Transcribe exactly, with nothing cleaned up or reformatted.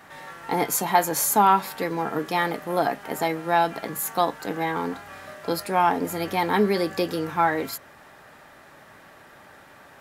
and it has a softer, more organic look as I rub and sculpt around those drawings. And again, I'm really digging hard.